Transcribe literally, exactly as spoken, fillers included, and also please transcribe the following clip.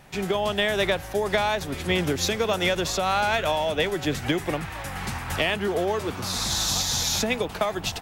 Going there, they got four guys, which means they're singled on the other side. Oh, they were just duping them. Andrew Ord with the single coverage.